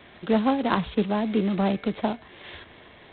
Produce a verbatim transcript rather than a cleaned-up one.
ग्रह र आशीर्वाद दिनुभएको छ।